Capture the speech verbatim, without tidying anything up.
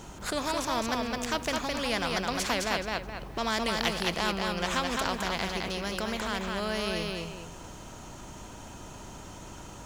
คือห้องซ้อมมันถ้าเป็นห้องเรียนอ่ะมันต้องใช้แบบประมาณหนึ่งอาทิตย์อ่ะมึงแล้วถ้ามึงจะเอาภายในอาทิตย์นี้มันก็ไม่ทันเว้ย